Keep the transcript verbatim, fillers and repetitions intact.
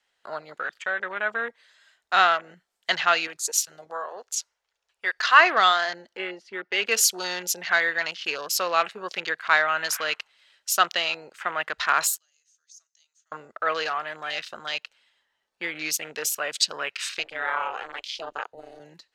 on your birth chart or whatever, um, and how you exist in the world. Your Chiron is your biggest wounds and how you're going to heal. So a lot of people think your Chiron is like something from like a past life or something from early on in life, and like you're using this life to like figure out and like heal that wound.